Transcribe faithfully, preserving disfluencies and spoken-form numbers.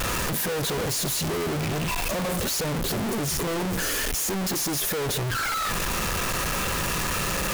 The filter associated with other sampling is called synthesis filter.